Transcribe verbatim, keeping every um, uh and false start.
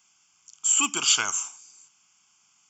супер шеф